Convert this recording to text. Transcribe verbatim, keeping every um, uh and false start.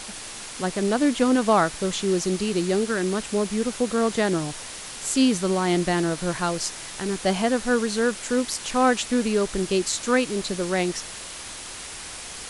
like another Joan of Arc, though she was indeed a younger and much more beautiful girl general, seized the lion banner of her house, and at the head of her reserve troops charged through the open gate straight into the ranks